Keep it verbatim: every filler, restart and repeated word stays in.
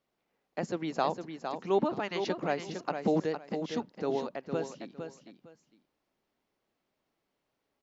As a result, As a result the global financial global crisis unfolded and shook the world adversely.